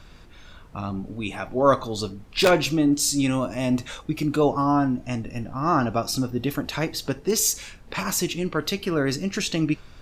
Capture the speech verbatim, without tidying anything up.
Um, we have oracles of judgments, you know, and we can go on and, and on about some of the different types. But this passage in particular is interesting because